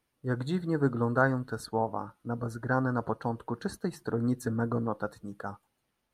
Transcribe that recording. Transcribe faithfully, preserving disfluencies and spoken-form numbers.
Jak dziwnie wyglądają te słowa, na bezgrane na początku czystej stronicy mego notatnika.